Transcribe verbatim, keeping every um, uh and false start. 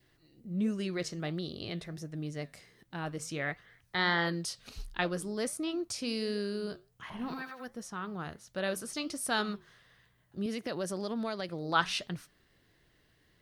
newly written by me in terms of the music uh, this year. And I was listening to, I don't remember what the song was, but I was listening to some music that was a little more like lush and